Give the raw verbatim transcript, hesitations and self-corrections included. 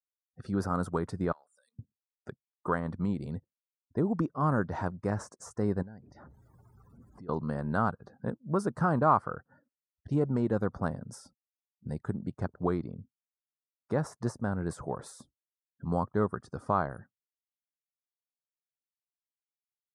If he was on his way to the all thing, the grand meeting, they will be honored to have guests stay the night. The old man nodded. It was a kind offer, but he had made other plans, and they couldn't be kept waiting. Guest dismounted his horse and walked over to the fire.